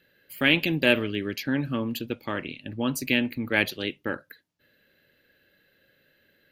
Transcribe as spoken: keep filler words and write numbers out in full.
Frank and Beverly return home to the party and once again congratulate Burke.